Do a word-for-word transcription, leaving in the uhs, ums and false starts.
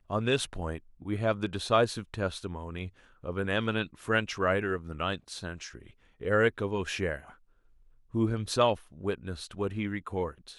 On this point, we have the decisive testimony of an eminent French writer of the ninth century, Eric of Auxerre, who himself witnessed what he records.